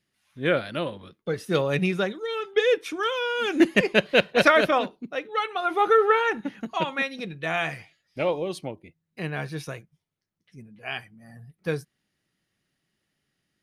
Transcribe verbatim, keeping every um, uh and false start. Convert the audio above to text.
Yeah, I know, but but still, and he's like, "Run, bitch, run!" That's how I felt. Like, "Run, motherfucker, run!" Oh man, you're gonna die. No, it was Smokey, and I was just like, "You're gonna die, man." It does